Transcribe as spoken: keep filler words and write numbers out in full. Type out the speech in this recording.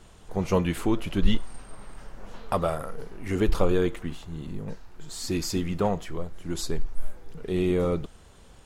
contre Jean Dufaux, tu te dis ah ben je vais travailler avec lui. C'est, c'est évident, tu vois, tu le sais. Et euh,